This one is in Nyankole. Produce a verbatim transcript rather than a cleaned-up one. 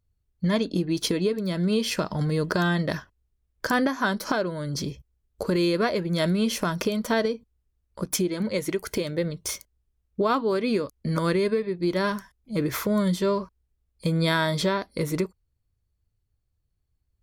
nari ibikiro ry'ebinyamaishwa omu Uganda kandi ahantu harungi kureeba ebinyamaishwa nk'entare otiiremu ezirikutemba emiti. Waaba oriyo nooreeba ebibira, ebifunjo, enyanja eziri